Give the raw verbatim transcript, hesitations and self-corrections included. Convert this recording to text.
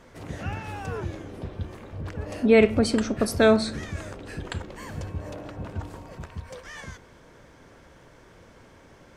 Ярик, спасибо, что подставился.